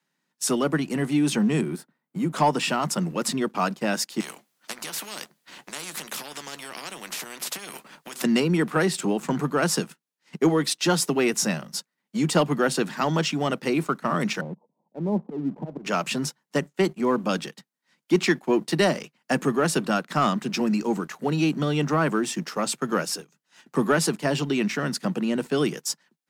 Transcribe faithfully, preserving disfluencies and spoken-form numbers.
Celebrity interviews or news, you call the shots on what's in your podcast queue. And guess what? Now you can call them on your auto insurance too with the Name Your Price tool from Progressive. It works just the way it sounds. You tell Progressive how much you want to pay for car insurance, and they'll show you coverage options that fit your budget. Get your quote today at Progressive dot com to join the over twenty-eight million drivers who trust Progressive. Progressive Casualty Insurance Company and Affiliates.